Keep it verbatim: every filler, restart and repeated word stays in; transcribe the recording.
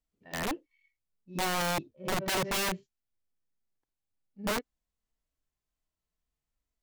¿tal? Y entonces, no